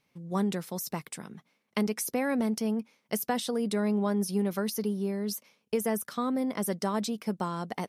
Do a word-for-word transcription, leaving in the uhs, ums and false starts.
wonderful spectrum, and experimenting, especially during one's university years, is as common as a dodgy kebab at